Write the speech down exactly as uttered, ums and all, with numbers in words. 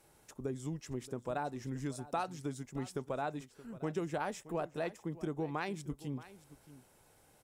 das últimas temporadas, nos resultados das últimas temporadas, onde eu já acho que o Atlético entregou mais do que